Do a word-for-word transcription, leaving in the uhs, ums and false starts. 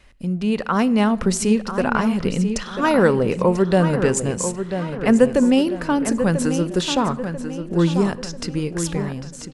Indeed, I now perceived that I had entirely overdone the business, and that the main consequences of the shock were yet to be experienced.